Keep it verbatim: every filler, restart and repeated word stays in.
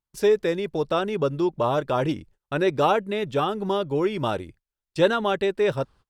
સે તેની પોતાની બંદૂક બહાર કાઢી અને ગાર્ડને જાંઘમાં ગોળી મારી, જેના માટે તે હત